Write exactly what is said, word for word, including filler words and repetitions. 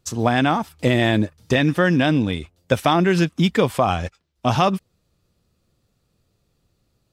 Lanoff and Denver Nunley, the founders of EcoFi, a hub